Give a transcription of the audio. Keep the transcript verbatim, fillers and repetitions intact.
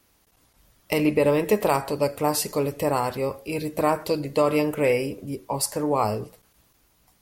È liberamente tratto dal classico letterario "Il ritratto di Dorian Gray" di Oscar Wilde.